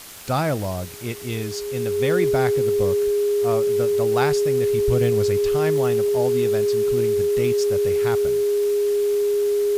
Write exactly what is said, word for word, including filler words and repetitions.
dialogue, it is in the very back of the book. Uh, the, the last thing that he put in was a timeline of all the events, including the dates that they happened.